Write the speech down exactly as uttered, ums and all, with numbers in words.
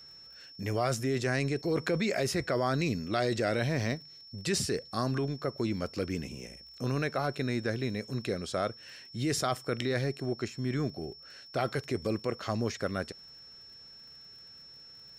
निवास दिए जाएंगे, और कभी ऐसे कवानीन लाए जा रहे हैं जिससे आम लोगों का कोई मतलब ही नहीं है। उन्होंने कहा कि नई दिल्ली ने उनके अनुसार ये साफ कर लिया है कि वो कश्मीरियों को ताकत के बल पर खामोश करना चाहते